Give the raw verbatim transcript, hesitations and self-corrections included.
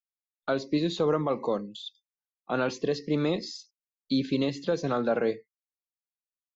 Als pisos s'obren balcons, en els tres primers i finestres en el darrer.